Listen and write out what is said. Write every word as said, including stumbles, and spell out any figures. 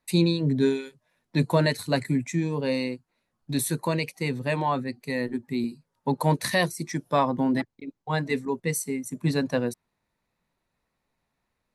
feeling de, de connaître la culture et de se connecter vraiment avec euh, le pays. Au contraire, si tu pars dans des pays moins développés, c'est, c'est plus intéressant.